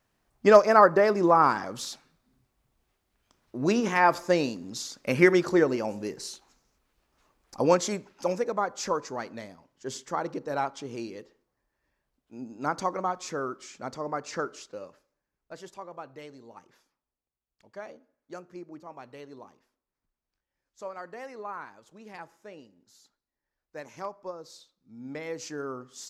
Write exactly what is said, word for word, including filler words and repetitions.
You know, in our daily lives, we have things, and hear me clearly on this. I want you, don't think about church right now. Just try to get that out your head. Not talking about church, not talking about church stuff. Let's just talk about daily life. Okay? Young people, we talk about daily life. So in our daily lives, we have things that help us measure